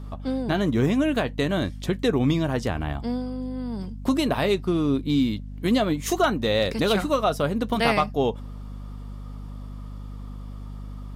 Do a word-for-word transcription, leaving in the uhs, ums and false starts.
음. 나는 여행을 갈 때는 절대 로밍을 하지 않아요. 음. 그게 나의 그 이 왜냐하면 휴가인데 그쵸. 내가 휴가 가서 핸드폰 네. 다 받고